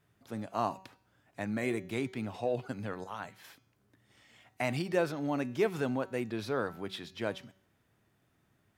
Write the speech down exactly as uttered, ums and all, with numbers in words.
something up and made a gaping hole in their life. And he doesn't want to give them what they deserve, which is judgment.